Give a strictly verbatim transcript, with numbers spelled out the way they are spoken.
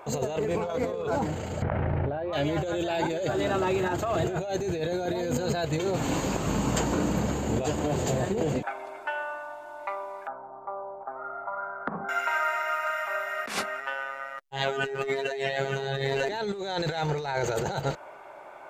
दस हजार बिरुवाको लागि हामी डरी लाग्यो है लिन लागिरहेछ हैन दुःख यति धेरै गरिएको छ साथी हो यहाँ लुगा अनि राम्रो लाग्छ त